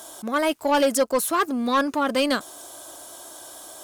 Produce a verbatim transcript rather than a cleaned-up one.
मलाई कलेजोको स्वाद मन पर्दैन।